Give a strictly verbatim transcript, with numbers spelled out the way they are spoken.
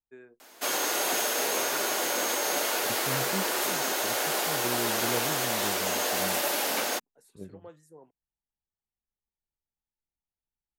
de C'est un peu ça, c'est un peu ça de, de la vision des gens, pour moi. Ah, selon ma vision à moi.